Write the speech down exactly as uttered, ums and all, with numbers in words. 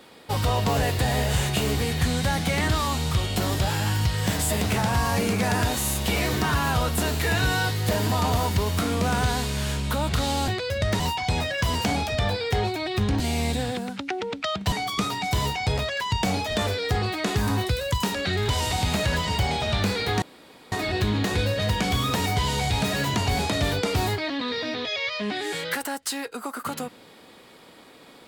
こぼれて響くだけの言葉、世界が隙間を作っても僕はここにいる。形動くこと